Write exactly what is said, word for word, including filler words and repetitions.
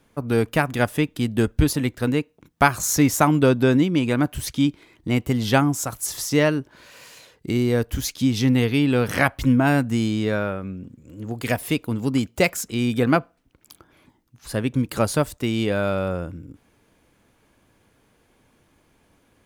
de cartes graphiques et de puces électroniques par ces centres de données, mais également tout ce qui est l'intelligence artificielle et euh, tout ce qui est généré là, rapidement des euh, niveaux graphiques, au niveau des textes. Et également, vous savez que Microsoft est... Euh,